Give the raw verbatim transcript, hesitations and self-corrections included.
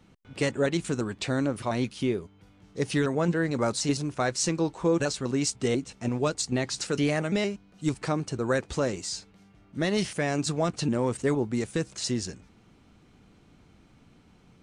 Get ready for the return of Haikyuu. If you're wondering about Season five single quota's release date and what's next for the anime, you've come to the right place. Many fans want to know if there will be a fifth season.